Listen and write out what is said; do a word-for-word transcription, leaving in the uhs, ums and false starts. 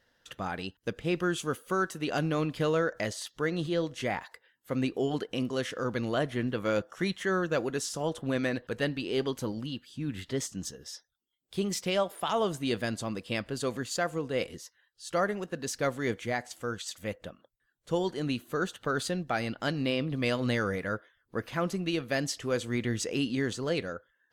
body. The papers refer to the unknown killer as Spring-Heeled Jack, from the Old English urban legend of a creature that would assault women but then be able to leap huge distances. King's Tale follows the events on the campus over several days, starting with the discovery of Jack's first victim. Told in the first person by an unnamed male narrator, recounting the events to us readers eight years later,